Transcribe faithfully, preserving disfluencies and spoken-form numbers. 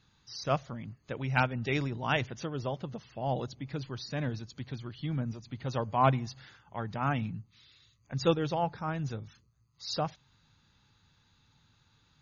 suffering that we have in daily life, it's a result of the fall. It's because we're sinners. It's because we're humans. It's because our bodies are dying. And so there's all kinds of suffering